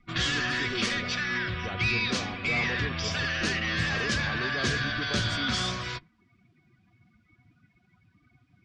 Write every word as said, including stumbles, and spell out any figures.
যার জন্য আমরা আমাদের গ্রাহককে আরো ভালো দামে দিতে পারছি।